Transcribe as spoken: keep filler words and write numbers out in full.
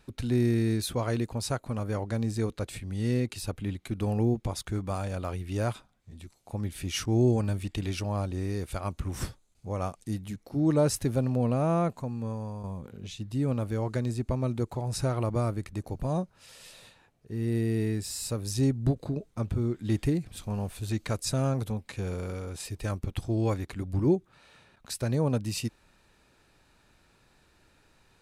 Toutes les soirées et les concerts qu'on avait organisés au Tas de Fumier, qui s'appelait le Queue dans l'eau parce que bah, y a la rivière. Et du coup, comme il fait chaud, on invitait les gens à aller faire un plouf. Voilà. Et du coup, là, cet événement-là, comme euh, j'ai dit, on avait organisé pas mal de concerts là-bas avec des copains. Et ça faisait beaucoup un peu l'été, parce qu'on en faisait quatre cinq, donc euh, c'était un peu trop avec le boulot. Donc, cette année, on a décidé